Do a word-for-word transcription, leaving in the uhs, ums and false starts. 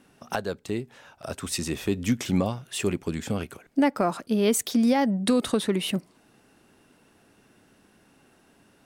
adapté à tous ces effets du climat sur les productions agricoles. D'accord. Et est-ce qu'il y a d'autres solutions ?